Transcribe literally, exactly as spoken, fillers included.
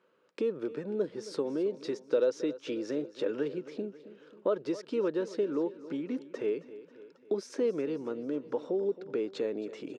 के विभिन्न हिस्सों में जिस तरह से चीजें चल रही थीं और जिसकी वजह से लोग पीड़ित थे, उससे मेरे मन में बहुत बेचैनी थी।